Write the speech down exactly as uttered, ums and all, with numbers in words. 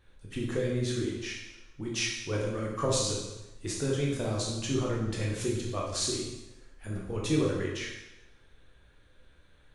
The Pukenes Ridge, which, where the road crosses it, is thirteen thousand two hundred ten feet above the sea, and the Portillo Ridge,